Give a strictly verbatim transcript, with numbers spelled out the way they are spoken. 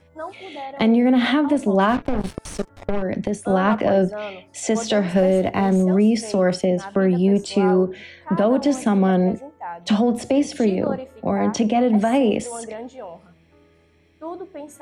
And you're going to have this lack of support, this lack of sisterhood and resources for you to go to someone to hold space for you or to get advice.